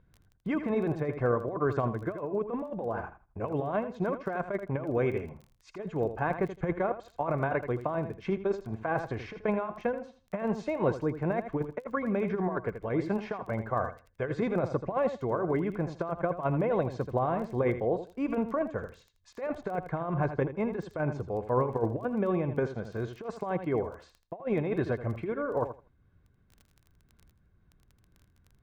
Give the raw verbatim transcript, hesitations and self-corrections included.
You can even take care of orders on the go with the mobile app. No lines, no traffic, no waiting. Schedule package pickups, automatically find the cheapest and fastest shipping options, and seamlessly connect with every major marketplace and shopping cart. There's even a supply store where you can stock up on mailing supplies, labels, even printers. Stamps dot com has been indispensable for over one million businesses just like yours. All you need is a computer or